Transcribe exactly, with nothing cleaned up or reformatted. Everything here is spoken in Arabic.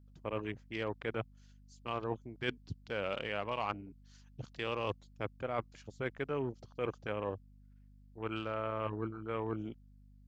تتفرجي فيها وكده. اسمها ذا ووكينج ديد، هي عبارة عن اختيارات. انت بتلعب بشخصية كده وبتختار اختيارات. وال وال وال